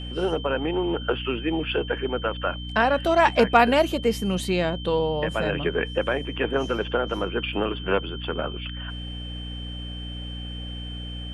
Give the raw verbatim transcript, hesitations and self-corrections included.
να παραμείνουν στους Δήμους τα χρήματα αυτά. Άρα τώρα Κοιτάξτε, επανέρχεται στην ουσία το επανέρχεται, θέμα. Επανέρχεται και θέλουν τα λεφτά να τα μαζέψουν όλες τις τράπεζες της Ελλάδος.